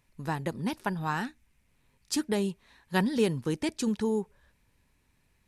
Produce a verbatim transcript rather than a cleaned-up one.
và đậm nét văn hóa. Trước đây, gắn liền với Tết Trung thu,